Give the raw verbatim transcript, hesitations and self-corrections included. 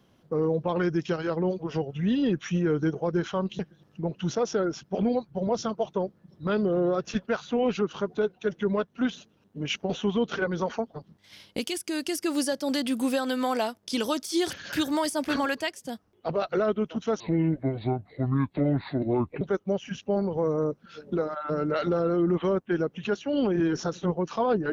Euh, on parlait des carrières longues aujourd'hui et puis euh, des droits des femmes. Donc tout ça, c'est, c'est pour nous, pour moi, c'est important. Même euh, à titre perso, je ferai peut-être quelques mois de plus. Mais je pense aux autres et à mes enfants, quoi. Et qu'est-ce que, qu'est-ce que vous attendez du gouvernement, là ? Qu'il retire purement et simplement le texte ? Ah bah là, de toute façon, dans un premier temps, il faudra complètement suspendre euh, la, la, la, le vote et l'application, et ça se retravaille.